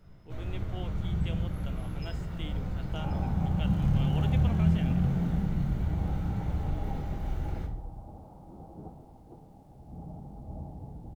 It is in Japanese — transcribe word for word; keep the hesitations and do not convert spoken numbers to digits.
オルネポを聞いて思ったのは、話している方の見方、まあ、オルネポの話やんか。